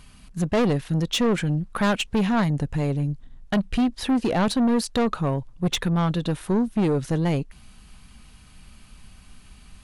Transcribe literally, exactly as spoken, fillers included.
The bailiff and the children crouched behind the paling and peeped through the outermost dog-hole, which commanded a full view of the lake.